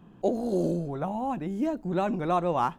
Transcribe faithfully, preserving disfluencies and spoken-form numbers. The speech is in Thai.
โอ้รอดไอ้เหี้ยกูรอดมึงก็รอดปะวะ